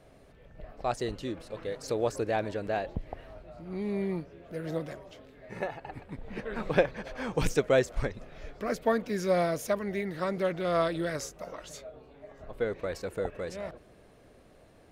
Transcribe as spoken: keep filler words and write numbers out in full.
Class A in tubes, okay. So what's the damage on that? Mm, there is no damage. What's the price point? Price point is uh, seventeen hundred uh, U S dollars. A fair price, a fair price. Yeah.